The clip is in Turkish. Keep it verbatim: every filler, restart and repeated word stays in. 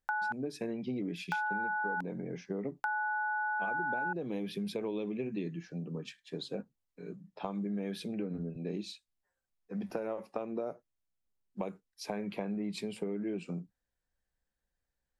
içinde seninki gibi şişkinlik problemi yaşıyorum. Abi ben de mevsimsel olabilir diye düşündüm açıkçası. E, tam bir mevsim dönümündeyiz. E, bir taraftan da bak sen kendi için söylüyorsun.